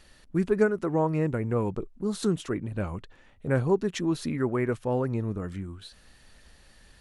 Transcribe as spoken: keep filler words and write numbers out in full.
We've begun at the wrong end, I know, but we'll soon straighten it out, and I hope that you will see your way to falling in with our views.